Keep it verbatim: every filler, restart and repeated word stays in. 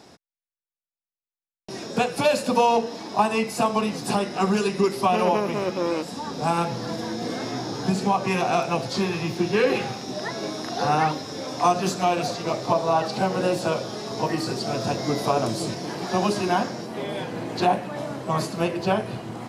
But first of all, I need somebody to take a really good photo of me. Um, this might be a, an opportunity for you. Um, I just noticed you've got quite a large camera there, so obviously it's going to take good photos. So what's your name? Jack. Nice to meet you, Jack.